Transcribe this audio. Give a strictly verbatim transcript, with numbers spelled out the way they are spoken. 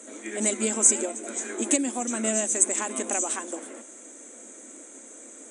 en el viejo sillón. Y qué mejor manera de festejar que trabajando.